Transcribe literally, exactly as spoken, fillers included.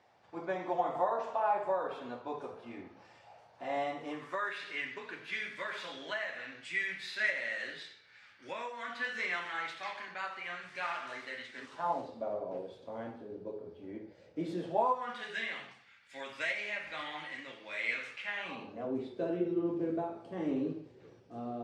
We've been going verse by verse in the book of Jude. And in verse in book of Jude, verse eleven, Jude says, woe unto them. Now he's talking about the ungodly that he's been telling us about all this time through the book of Jude. He says, woe unto them, for they have gone in the way of Cain. Now we studied a little bit about Cain. Uh,